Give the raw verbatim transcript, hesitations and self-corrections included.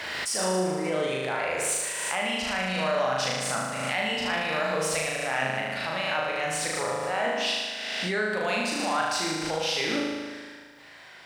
So real, you guys. Anytime you are launching something, anytime you are hosting an event and coming up against a growth edge, you're going to want to pull shoot